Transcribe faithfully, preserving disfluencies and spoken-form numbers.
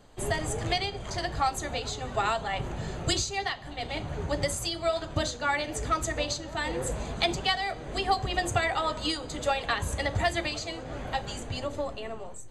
That is committed to the conservation of wildlife. We share that commitment with the SeaWorld Busch Gardens Conservation Funds, and together we hope we've inspired all of you to join us in the preservation of these beautiful animals.